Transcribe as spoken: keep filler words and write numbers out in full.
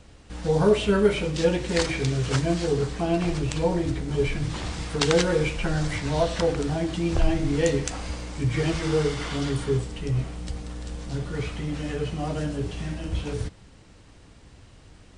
For her service and dedication as a member of the Planning and Zoning Commission for various terms from October nineteen ninety-eight to January twenty fifteen. Now, Christina is not in attendance. If